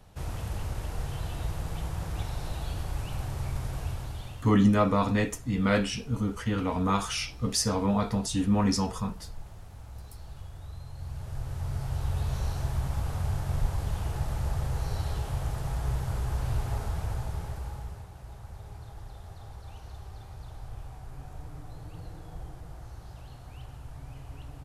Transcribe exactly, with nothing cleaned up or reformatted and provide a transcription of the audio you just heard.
Paulina Barnett et Madge reprirent leur marche, observant attentivement les empreintes.